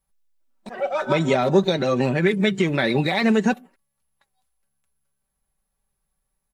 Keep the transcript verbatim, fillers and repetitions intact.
Bây giờ bước ra đường phải biết mấy chiêu này con gái nó mới thích.